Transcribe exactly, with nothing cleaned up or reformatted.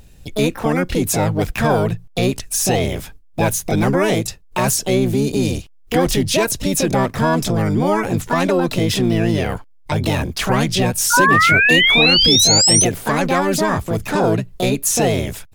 Eight Corner Pizza with code eight save. That's the number eight, S A V E. Go to jets pizza dot com to learn more and find a location near you. Again, try Jet's signature eight Corner Pizza and get five dollars off with code eight save.